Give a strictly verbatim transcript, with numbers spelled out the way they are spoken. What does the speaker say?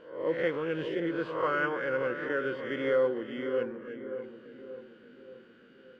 Okay, we're going to send you this file, and I'm going to share this video with you and, and